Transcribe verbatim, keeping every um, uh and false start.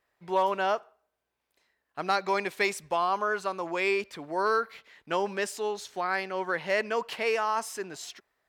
blown up. I'm not going to face bombers on the way to work. No missiles flying overhead. No chaos in the street.